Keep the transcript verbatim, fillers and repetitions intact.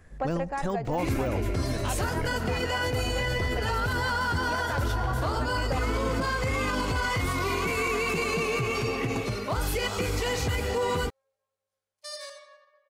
Well, tell Boswell.